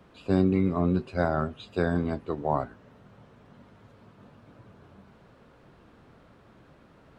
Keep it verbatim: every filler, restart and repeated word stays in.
Standing on the tower staring at the water.